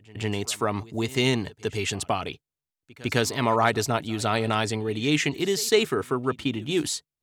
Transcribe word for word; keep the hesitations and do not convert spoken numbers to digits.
originates from within the patient's body. Because M R I does not use ionizing radiation, it is safer for repeated use.